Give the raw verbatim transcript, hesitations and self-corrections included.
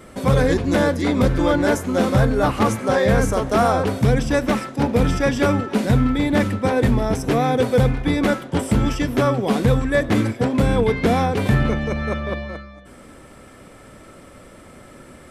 فرهتنا ديما تونسنا ملا حصلة يا ستار، برشا ضحك وبرشا جو لمينا كبار مع صغار، بربي ما تقصوش الضو على ولاد الحومة والدار.